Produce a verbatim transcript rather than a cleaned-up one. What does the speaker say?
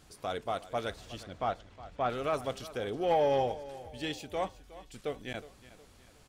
Stary, patrz, patrz jak ci cisnę, patrz. Patrz, raz, dwa, trzy, cztery. Ło! Widzieliście to? Czy to? Nie.